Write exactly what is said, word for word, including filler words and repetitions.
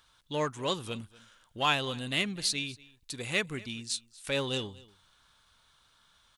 Lord Ruthven, while on an embassy to the Hebrides, fell ill.